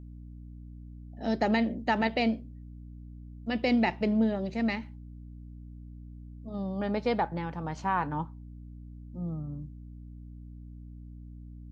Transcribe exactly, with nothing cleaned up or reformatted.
เออแต่มันแต่มันเป็นมันเป็นแบบเป็นเมืองใช่ไหมอืมมันไม่ใช่แบบแนวธรรมชาติเนาะอืม